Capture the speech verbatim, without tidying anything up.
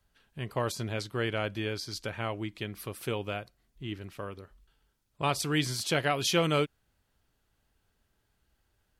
And Carson has great ideas as to how we can fulfill that even further. Lots of reasons to check out the show notes.